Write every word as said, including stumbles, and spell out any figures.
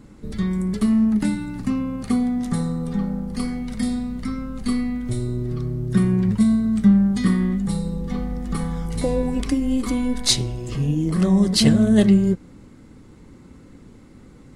Ой, ты, девчино, чари.